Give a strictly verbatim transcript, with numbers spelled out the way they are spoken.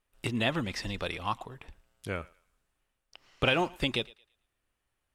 it never makes anybody awkward. Yeah. But I don't think it